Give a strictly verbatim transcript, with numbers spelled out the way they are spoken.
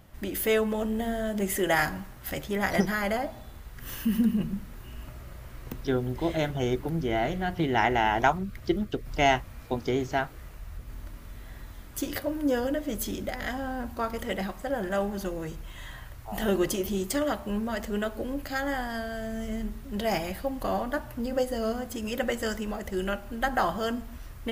Bị fail môn uh, lịch sử Đảng, phải thi lại lần hai đấy. Trường của em thì cũng dễ, nó thi lại là đóng chín mươi k. Còn chị thì sao? Chị không nhớ nữa vì chị đã qua cái thời đại học rất là lâu rồi. Thời của chị thì chắc là mọi thứ nó cũng khá là rẻ, không có đắt như bây giờ. Chị nghĩ là bây giờ thì mọi thứ nó đắt đỏ hơn.